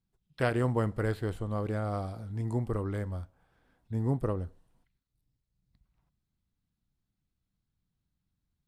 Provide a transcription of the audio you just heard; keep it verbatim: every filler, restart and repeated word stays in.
Te haría un buen precio, eso no habría ningún problema. Ningún problema.